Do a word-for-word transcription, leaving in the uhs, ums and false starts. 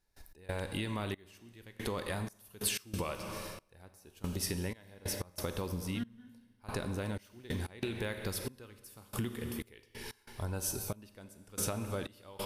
der ehemalige Schuldirektor Ernst Fritz Schubert, der hat es jetzt schon ein bisschen länger her, das war zweitausendsieben, hat er an seiner Schule in Heidelberg das Unterrichtsfach Glück entwickelt. Und das fand ich ganz interessant, weil ich auch